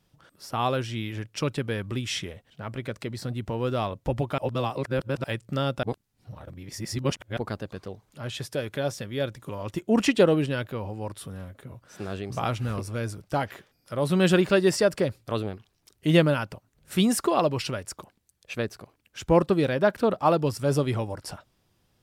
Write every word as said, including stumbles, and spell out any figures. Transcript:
záleží, že čo tebe je bližšie. Napríklad, keby som ti povedal popoka obela etna, tak by si si božka. Pokaté petl. A ešte si to aj krásne vyartikuloval. Ty určite robíš nejakého hovorcu, nejakého Snažím vážneho sa. zväzu. Tak, rozumieš rýchle desiatke? Rozumiem. Ideme na to. Fínsko alebo Švédsko? Švédsko. Športový redaktor alebo zväzový hovorca?